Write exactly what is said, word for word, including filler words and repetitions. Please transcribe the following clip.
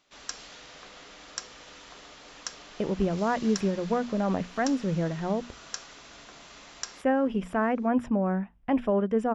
It will be a lot easier to work when all my friends are here to help. So he sighed once more and folded his